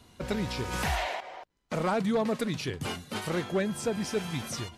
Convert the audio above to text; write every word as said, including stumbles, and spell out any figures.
Amatrice. Radio Amatrice. Frequenza di servizio.